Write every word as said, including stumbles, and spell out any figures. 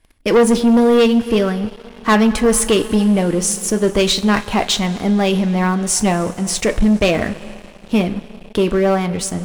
It was a humiliating feeling, having to escape being noticed so that they should not catch him and lay him there on the snow and strip him bare, him, Gabriel Anderson.